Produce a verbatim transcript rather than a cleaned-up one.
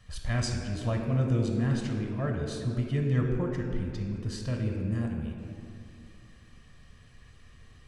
This passage is like one of those masterly artists who begin their portrait painting with the study of anatomy.